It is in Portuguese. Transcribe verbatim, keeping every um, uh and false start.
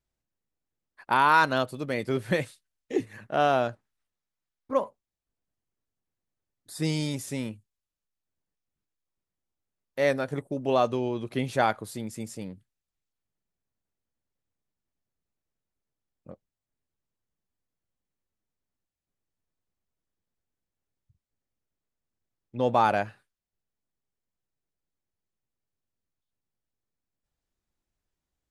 Ah, não, tudo bem, tudo bem. Ah, pronto. Sim, sim. É, naquele cubo lá do, do Kenjaku, sim, sim, sim. Nobara.